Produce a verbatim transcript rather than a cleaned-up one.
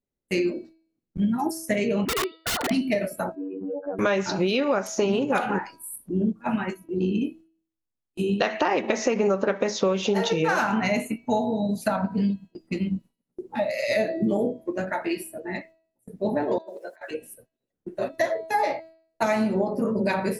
Eu não sei, eu nem quero saber. Mas viu assim? Nunca mais, nunca mais vi. E... Deve estar aí perseguindo outra pessoa hoje em dia. Tá, né? Esse povo, sabe, que, não, que não, é louco da cabeça, né? Esse povo é louco da cabeça. Então, deve estar tá em outro lugar